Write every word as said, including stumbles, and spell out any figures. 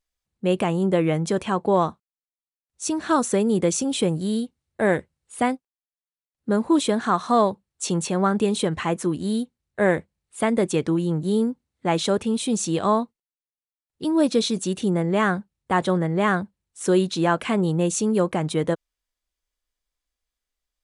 没感应的人就跳过。星号随你的心选一、二、三。门户选好后，请前往点选牌组一、二、三的解读影音来收听讯息哦。因为这是集体能量、大众能量，所以只要看你内心有感觉的。